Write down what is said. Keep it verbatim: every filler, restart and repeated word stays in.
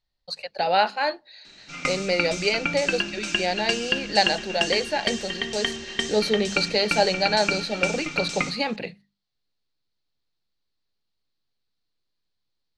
los que trabajan, el medio ambiente, los que vivían ahí, la naturaleza, entonces pues los únicos que salen ganando son los ricos, como siempre.